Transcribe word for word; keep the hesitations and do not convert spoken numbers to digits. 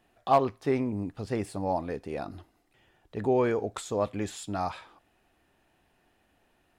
Allting precis som vanligt igen. Det går ju också att lyssna